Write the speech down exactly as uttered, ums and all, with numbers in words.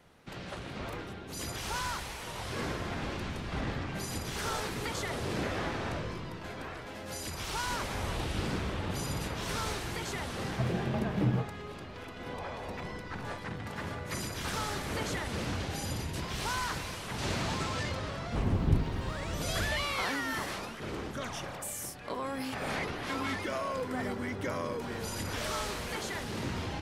Sorry. Here we go, here we go, here we go.